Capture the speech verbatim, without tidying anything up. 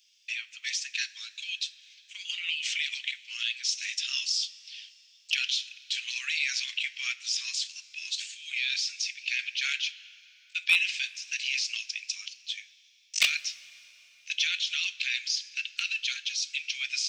of domestic at my court from unlawfully occupying a state house. Judge Tulari has occupied this house for the past four years since he became a judge, a benefit that he is not entitled to. But the judge now claims that other judges enjoy the